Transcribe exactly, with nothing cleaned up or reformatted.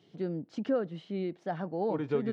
좀 지켜주십사 하고 우리 저기